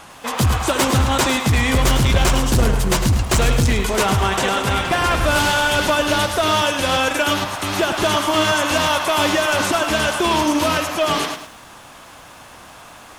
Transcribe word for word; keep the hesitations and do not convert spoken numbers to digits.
Saludan a Titi, vamos a tirar un selfie. Selfie por la mañana. Café por la tarde, ram. Ya estamos en la calle, sale tu balcón.